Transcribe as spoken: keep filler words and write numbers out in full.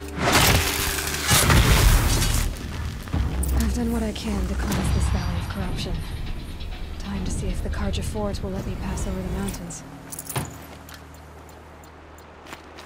I've done what I can to cleanse this valley of corruption. Time to see if the Carja Forts will let me pass over the mountains.